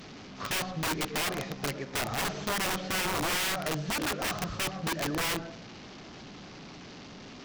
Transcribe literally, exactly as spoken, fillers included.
خاص بالاطار، يحط لك اطار على الصورة نفسها، والزر الاخر خاص بالالوان